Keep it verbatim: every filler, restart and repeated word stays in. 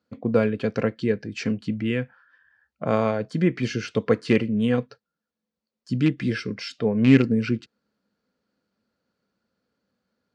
куда летят ракеты, чем тебе. А, тебе пишут, что потерь нет. Тебе пишут, что мирный житель